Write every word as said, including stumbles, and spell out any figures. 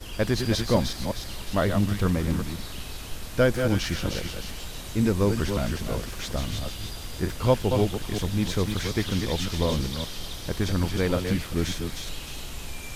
Het is riskant, maar ik moet het ermee doen. Tijd voor een sigaret. In de rokersruimte wel te verstaan. Dit krappe hok is nog niet zo verstikkend als gewoonlijk. Het is er nog relatief rustig.